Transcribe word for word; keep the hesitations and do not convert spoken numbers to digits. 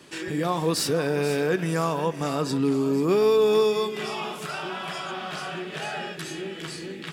یا حسین یا مظلوم